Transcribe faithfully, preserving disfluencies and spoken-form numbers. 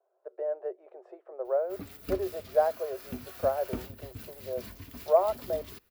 the bend that you can see from the road, it is exactly as he's describing. You can see the rock made